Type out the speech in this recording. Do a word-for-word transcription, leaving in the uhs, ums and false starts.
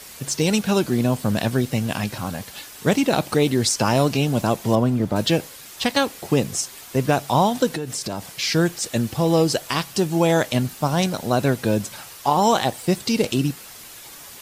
It's Danny Pellegrino from Everything Iconic. Ready to upgrade your style game without blowing your budget? Check out Quince. They've got all the good stuff, shirts and polos, activewear, and fine leather goods, all at fifty to eighty